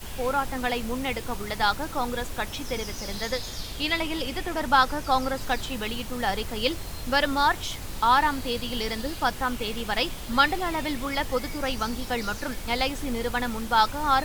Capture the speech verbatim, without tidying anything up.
போராட்டங்களை முன்னெடுக்க உள்ளதாக காங்கிரஸ் கட்சி தெரிவித்திருந்தது. இந்நிலையில் இது தொடர்பாக காங்கிரஸ் கட்சி வெளியிட்டுள்ள அறிக்கையில், வரும் மார்ச் ஆறாம் தேதியில் இருந்து பத்தாம் தேதி வரை மண்டல அளவில் உள்ள பொதுத்துறை வங்கிகள் மற்றும் எல் ஐ சி நிறுவனம் முன்பாக